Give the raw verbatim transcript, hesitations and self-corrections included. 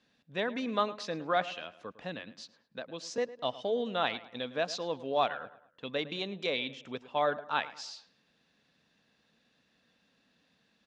There be monks in Russia, for penance, that will sit a whole night in a vessel of water till they be engaged with hard ice.